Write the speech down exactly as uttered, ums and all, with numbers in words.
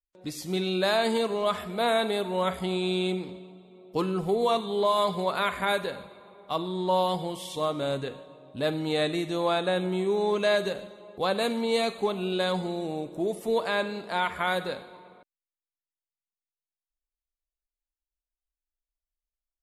بسم الله الرحمن الرحيم قل هو الله أحد الله الصمد لم يلد ولم يولد ولم يكن له كفؤا أحد.